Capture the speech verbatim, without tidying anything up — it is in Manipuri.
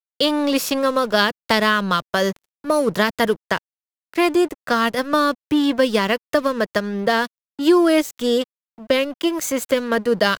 ꯏꯪ ꯂꯤꯁꯤꯡ ꯑꯃꯒ ꯇꯔꯥꯃꯥꯄꯜ ꯃꯧꯗ꯭ꯔꯥꯇꯔꯨꯛꯇ ꯀ꯭ꯔꯦꯗꯤꯠ ꯀꯥꯔꯗ ꯑꯃ ꯄꯤꯕ ꯌꯥꯔꯛꯇꯕ ꯃꯇꯝꯗ ꯌꯨ. ꯑꯦꯁ. ꯒꯤ ꯕꯦꯡꯀꯤꯡ ꯁꯤꯁꯇꯦꯝ ꯑꯗꯨꯗ